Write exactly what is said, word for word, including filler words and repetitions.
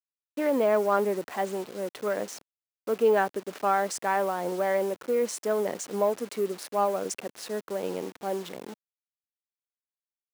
Here and there wandered a peasant or a tourist, looking up at the far skyline where in the clear stillness a multitude of swallows kept circling and plunging.